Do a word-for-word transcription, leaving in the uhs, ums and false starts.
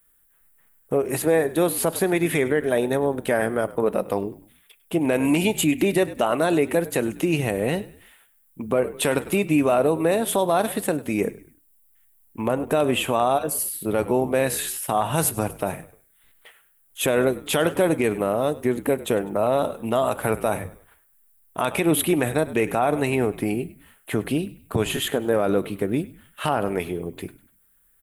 तो इसमें जो सबसे मेरी फेवरेट लाइन है वो क्या है, मैं आपको बताता हूँ कि नन्ही चींटी जब दाना लेकर चलती है, ब- चढ़ती दीवारों में सौ बार फिसलती है। मन का विश्वास रगों में साहस भरता है। चढ़ चढ़कर गिरना, गिरकर चढ़ना ना अखरता है। आखिर उसकी मेहनत बेकार नहीं होती, क्योंकि कोशिश करने वालों की कभी हार नहीं होती।